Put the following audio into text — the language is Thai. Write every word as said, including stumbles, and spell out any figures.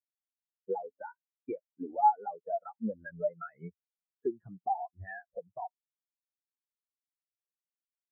เราจะเก็บหรือว่าเราจะรับเงินนั้นไว้ไหมซึ่งคำตอบนะฮะผมตอบ